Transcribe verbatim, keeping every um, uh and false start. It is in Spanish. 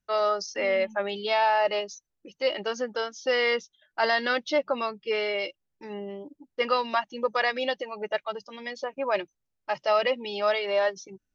eh, Mm, familiares, ¿viste? Entonces, entonces, a la noche es como que mm, tengo más tiempo para mí, no tengo que estar contestando mensajes. Bueno, hasta ahora es mi hora ideal, sí.